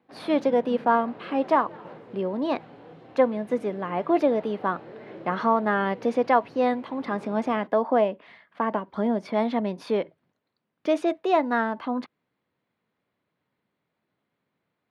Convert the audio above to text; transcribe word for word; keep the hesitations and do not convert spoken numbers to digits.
去这个地方拍照留念，证明自己来过这个地方。然后呢，这些照片通常情况下都会发到朋友圈上面去。这些店呢，通常